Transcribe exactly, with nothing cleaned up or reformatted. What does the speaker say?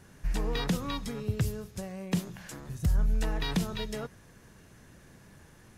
for the real thing, 'cause I'm not coming up.